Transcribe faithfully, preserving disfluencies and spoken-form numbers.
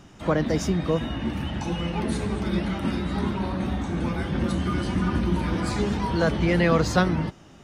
cuarenta y cinco. La tiene Orsán.